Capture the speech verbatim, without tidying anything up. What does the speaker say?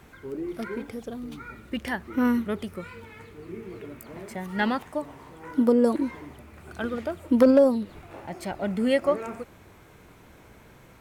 और पीठा तो पीठा हाँ रोटी को। अच्छा नमक को बुलोंग और तो बुलोंग। अच्छा और धुए को